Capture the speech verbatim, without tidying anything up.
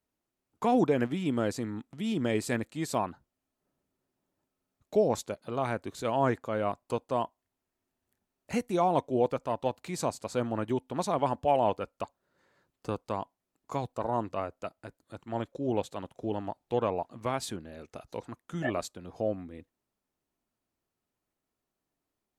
kauden viimeisin, viimeisen kisan kooste-lähetyksen aika, ja tota, heti alkuun otetaan tuolta kisasta semmoinen juttu. Mä sain vähän palautetta tota, kautta rantaa, että et, et mä olin kuulostanut kuulemma todella väsyneeltä, että onko mä kyllästynyt hommiin.